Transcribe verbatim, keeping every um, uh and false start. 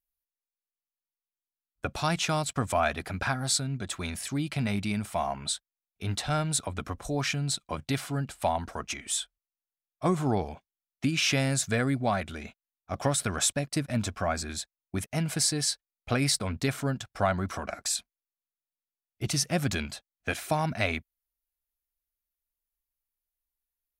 The pie charts provide a comparison between three Canadian farms in terms of the proportions of different farm produce. Overall, these shares vary widely across the respective enterprises, with emphasis placed on different primary products. It is evident that Farm A